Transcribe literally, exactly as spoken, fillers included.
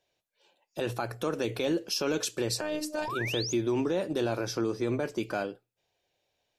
El factor de Kell sólo expresa esta incertidumbre de la resolución vertical.